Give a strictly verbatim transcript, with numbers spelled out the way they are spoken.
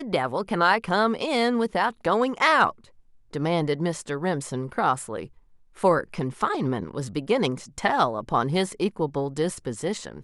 the devil can I come in without going out?" demanded Mister Remsen crossly, for confinement was beginning to tell upon his equable disposition.